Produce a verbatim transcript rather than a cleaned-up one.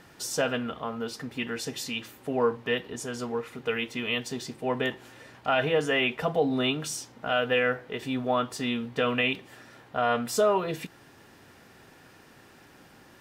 seven on this computer, sixty-four bit. It says it works for thirty-two and sixty-four bit. Uh, he has a couple links uh, there if you want to donate. Um, so if